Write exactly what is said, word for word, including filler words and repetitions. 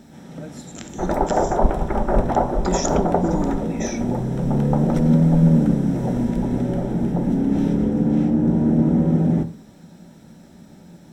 Ты что обманываешь?